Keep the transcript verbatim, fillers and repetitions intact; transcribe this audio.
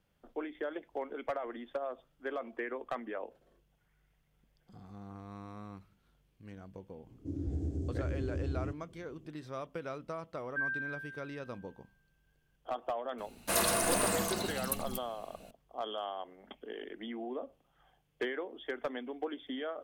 policiales con el parabrisas delantero cambiado. Ah, mira, poco. O sea, el, el arma que utilizaba Peralta hasta ahora no tiene la fiscalía tampoco. Hasta ahora no. Justamente entregaron a la, a la eh, viuda, pero ciertamente un policía